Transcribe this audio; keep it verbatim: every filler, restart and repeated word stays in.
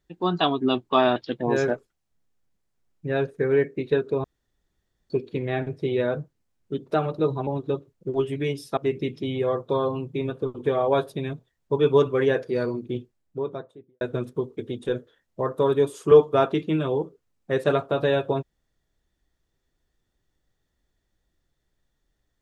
कौन सा मतलब क्या अच्छा था यार, उसका? यार फेवरेट टीचर तो खुद की मैम थी यार। इतना मतलब हम मतलब कुछ भी हिस्सा देती थी, और तो और उनकी मतलब जो आवाज़ थी ना, वो भी बहुत बढ़िया थी यार उनकी। बहुत अच्छी थी यार संस्कृत की टीचर। और तो और जो श्लोक गाती थी ना वो, ऐसा लगता था यार कौन।